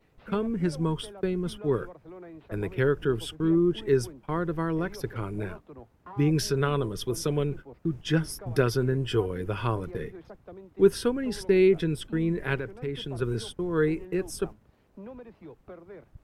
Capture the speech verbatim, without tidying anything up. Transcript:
come his most famous work, and the character of Scrooge is part of our lexicon now, being synonymous with someone who just doesn't enjoy the holidays. With so many stage and screen adaptations of this story, it's a